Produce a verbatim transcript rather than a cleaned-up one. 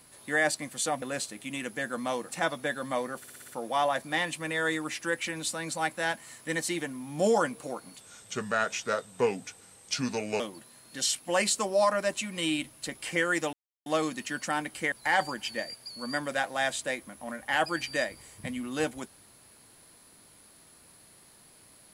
You're asking for something realistic. You need a bigger motor. To have a bigger motor for wildlife management area restrictions, things like that, then it's even more important to match that boat to the load. Displace the water that you need to carry the load that you're trying to carry. Average day. Remember that last statement. On an average day, and you live with